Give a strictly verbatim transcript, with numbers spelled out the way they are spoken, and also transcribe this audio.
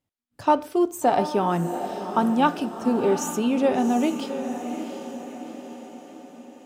Cad fútsa a sheáin, an neacfaidh tú ar saoire in oiread?